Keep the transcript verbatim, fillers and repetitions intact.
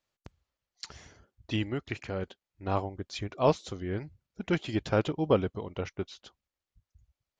Die Möglichkeit, Nahrung gezielt auszuwählen, wird durch die geteilte Oberlippe unterstützt.